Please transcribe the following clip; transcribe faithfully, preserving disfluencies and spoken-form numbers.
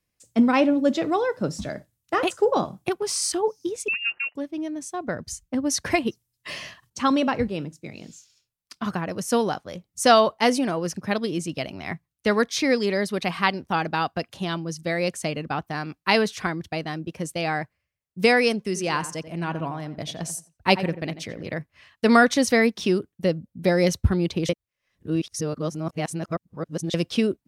and ride a legit roller coaster. That's it, cool. It was so easy living in the suburbs. It was great. Tell me about your game experience. Oh God, it was so lovely. So as you know, it was incredibly easy getting there. There were cheerleaders, which I hadn't thought about, but Cam was very excited about them. I was charmed by them because they are very enthusiastic and not at all ambitious. I could have been a cheerleader. The merch is very cute. The various permutations. They have a cute